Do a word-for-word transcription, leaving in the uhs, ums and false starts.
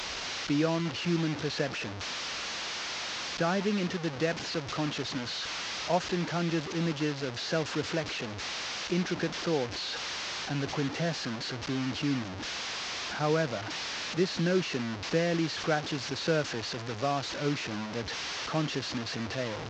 beyond human perception. Diving into the depths of consciousness often conjures images of self-reflection, intricate thoughts, and the quintessence of being human. However, this notion barely scratches the surface of the vast ocean that consciousness entails.